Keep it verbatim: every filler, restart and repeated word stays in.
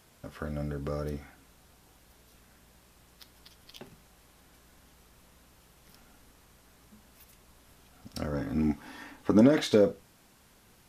for an underbody. Alright, and for the next step,